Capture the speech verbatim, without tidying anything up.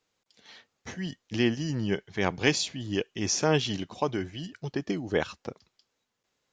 Puis les lignes vers Bressuire et Saint-Gilles-Croix-de-Vie ont été ouvertes.